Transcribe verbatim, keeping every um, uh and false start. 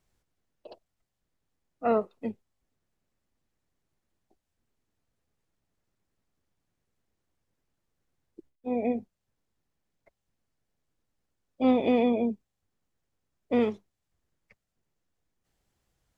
ờ ừ. Ừ, ừ, ừ, ừ, ừ, ừ. Ừ.